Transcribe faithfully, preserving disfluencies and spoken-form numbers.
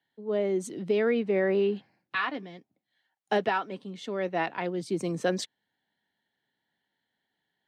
was very, very adamant about making sure that I was using sunscreen.